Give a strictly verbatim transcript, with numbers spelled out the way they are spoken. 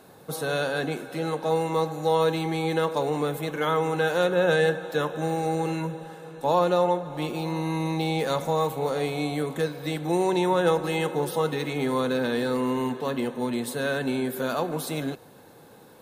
موسى أن ائت القوم الظالمين قوم فرعون ألا يتقون قال رب إني أخاف أن يكذبون ويضيق صدري ولا ينطلق لساني فأرسل